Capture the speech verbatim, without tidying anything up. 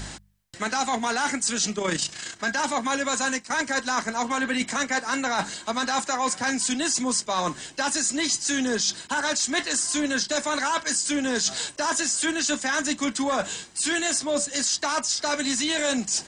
Man darf auch mal lachen zwischendurch. Man darf auch mal über seine Krankheit lachen, auch mal über die Krankheit anderer. Aber man darf daraus keinen Zynismus bauen. Das ist nicht zynisch. Harald Schmidt ist zynisch. Stefan Raab ist zynisch. Das ist zynische Fernsehkultur. Zynismus ist staatsstabilisierend.